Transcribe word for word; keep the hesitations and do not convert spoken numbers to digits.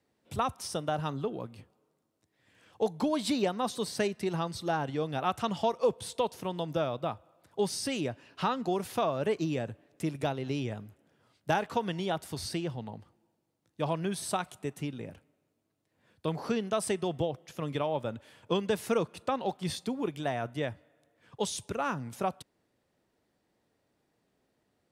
platsen där han låg. Och gå genast och säg till hans lärjungar att han har uppstått från de döda. Och se, han går före er till Galileen. Där kommer ni att få se honom. Jag har nu sagt det till er. De skyndade sig då bort från graven under fruktan och i stor glädje och sprang för att